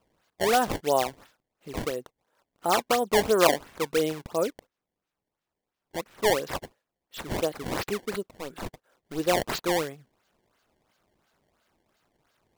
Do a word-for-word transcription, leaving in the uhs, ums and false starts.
"A last while," he said. "Art thou better off for being Pope?" At first she sat as stiff as a post, without stirring.